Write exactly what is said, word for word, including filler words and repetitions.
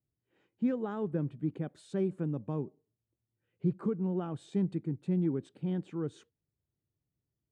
He allowed them to be kept safe in the boat. He couldn't allow sin to continue its cancerous